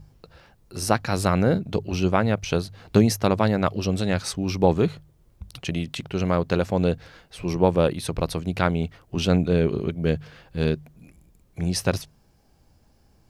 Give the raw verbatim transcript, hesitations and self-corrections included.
zakazany do używania przez, do instalowania na urządzeniach służbowych, czyli ci, którzy mają telefony służbowe i są pracownikami urzędu, jakby ministerstw